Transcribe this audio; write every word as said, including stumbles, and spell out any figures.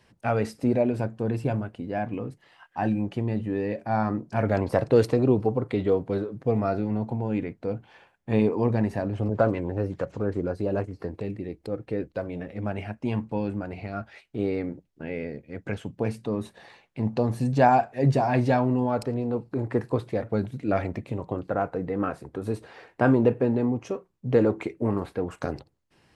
a vestir a los actores y a maquillarlos, alguien que me ayude a, a organizar todo este grupo, porque yo, pues, por más de uno como director, eh, organizarlos, uno también necesita, por decirlo así, al asistente del director, que también eh, maneja tiempos, maneja eh, eh, eh, presupuestos. Entonces ya, eh, ya, ya uno va teniendo que costear pues la gente que uno contrata y demás. Entonces también depende mucho de lo que uno esté buscando.